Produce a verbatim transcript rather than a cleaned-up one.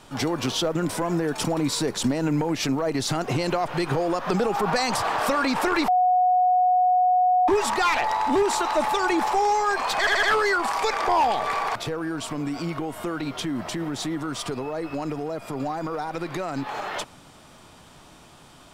Georgia Southern from their twenty-six. Man in motion, right is Hunt. Handoff, big hole up the middle for Banks. thirty, thirty. Who's got it? Loose at the thirty-four. Terrier football. Terriers from the Eagle thirty-two. Two receivers to the right, one to the left for Weimer out of the gun.